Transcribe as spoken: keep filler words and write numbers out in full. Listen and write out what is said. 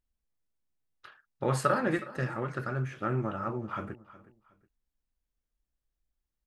هو الصراحة أنا جيت حاولت أتعلم الشطرنج وألعبه وحبيت.